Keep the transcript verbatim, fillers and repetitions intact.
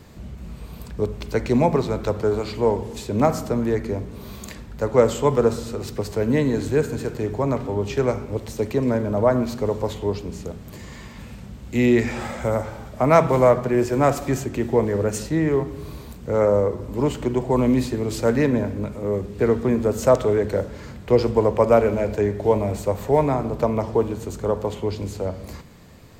Вот таким образом это произошло в семнадцатом веке. Такое особое распространение, известность эта икона получила вот с таким наименованием «Скоропослушница». И э, она была привезена в список икон и в Россию, э, в русскую духовную миссию в Иерусалиме, э, первой половине двадцатого века тоже была подарена эта икона с Афона, она там находится, Скоропослушница.